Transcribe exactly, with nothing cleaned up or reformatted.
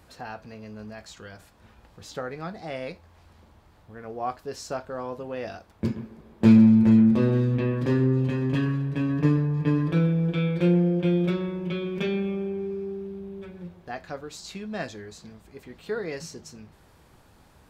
what's happening in the next riff. We're starting on A. We're going to walk this sucker all the way up. That covers two measures, and if you're curious, it's in